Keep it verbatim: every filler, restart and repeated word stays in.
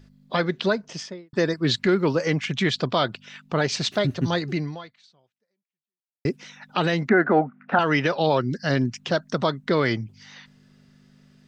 I would like to say that it was Google that introduced the bug, but I suspect it might have been Microsoft. And then Google carried it on and kept the bug going.